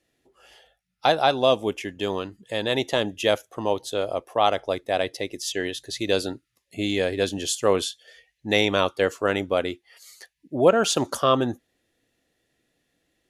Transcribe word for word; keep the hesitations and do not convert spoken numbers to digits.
I, I love what you're doing, and anytime Jeff promotes a, a product like that, I take it serious because he doesn't he uh, he doesn't just throw his name out there for anybody. What are some common